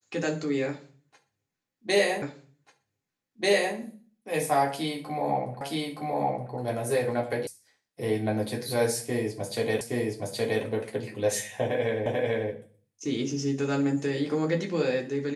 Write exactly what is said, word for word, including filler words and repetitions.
¿Qué tal tu vida? Bien, bien. Estaba aquí como, aquí como con ganas de ver una peli. Eh, en la noche tú sabes que es más chévere, que es más chévere ver películas. Sí, sí, sí, totalmente. ¿Y como qué tipo de, de